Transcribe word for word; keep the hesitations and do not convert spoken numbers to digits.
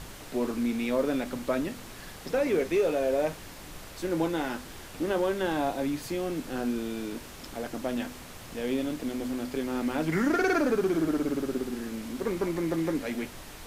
por mini horda en la campaña. Estaba divertido, la verdad. Es una buena una buena adición al, a la campaña. Ya vieron, tenemos una estrella nada más. Ay, güey.